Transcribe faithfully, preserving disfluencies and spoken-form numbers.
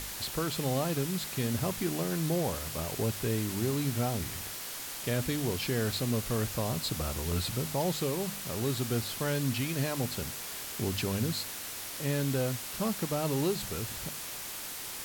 These personal items can help you learn more about what they really valued. Kathy will share some of her thoughts about Elizabeth. Also, Elizabeth's friend Jean Hamilton will join us and uh, talk about Elizabeth